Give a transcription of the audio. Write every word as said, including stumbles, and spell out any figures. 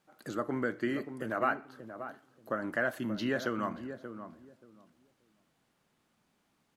es va convertir en abat quan encara fingia ser un home.